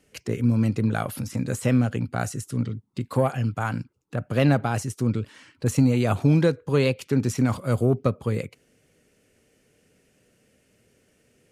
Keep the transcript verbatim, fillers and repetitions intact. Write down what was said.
im Moment im Laufen sind. Der Semmering-Basistunnel, die Koralmbahn, der Brenner-Basistunnel. Das sind ja Jahrhundertprojekte und das sind auch Europaprojekte.